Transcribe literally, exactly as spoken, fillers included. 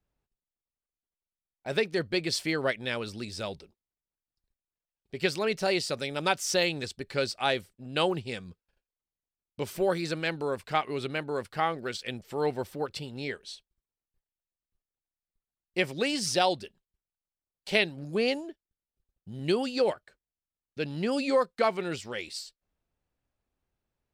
I think their biggest fear right now is Lee Zeldin. Because let me tell you something, and I'm not saying this because I've known him before he's a member of was a member of Congress and for over fourteen years. If Lee Zeldin can win New York, the New York governor's race,